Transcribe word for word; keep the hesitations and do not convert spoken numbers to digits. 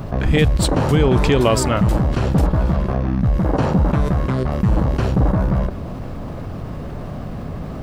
A hit will kill us now.